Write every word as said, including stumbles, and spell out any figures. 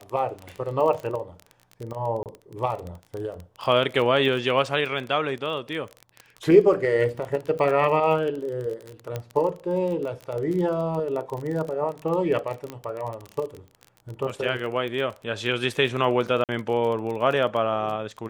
Varna, pero no Barcelona, sino Varna se llama. Joder, qué guay, os llegó a salir rentable y todo, tío. Sí, porque esta gente pagaba el, el transporte, la estadía, la comida, pagaban todo y aparte nos pagaban a nosotros. Entonces, hostia, qué guay, tío. Y así os disteis una vuelta también por Bulgaria para descubrir